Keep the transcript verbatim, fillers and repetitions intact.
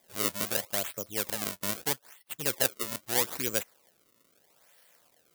hölgy műveltársa volt Reményi Tűzsor, és mind a kettőnk volt szilveszter